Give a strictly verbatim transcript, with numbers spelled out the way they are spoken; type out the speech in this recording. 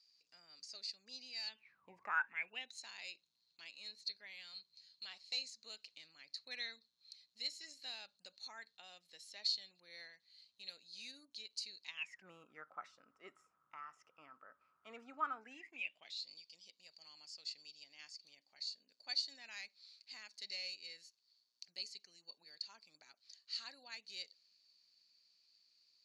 um, social media. He's got my website, my Instagram, my Facebook, and my Twitter. This is the, the part of the session where, you know, you get to ask me your questions. It's Ask Amber. And if you want to leave me a question, you can hit me up on all my social media and ask me a question. The question that I have today is basically what we are talking about. How do I get